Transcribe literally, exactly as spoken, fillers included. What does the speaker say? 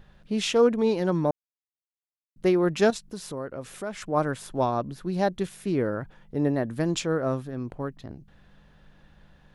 He showed me in a moment. They were just the sort of freshwater swabs we had to fear in an adventure of importance.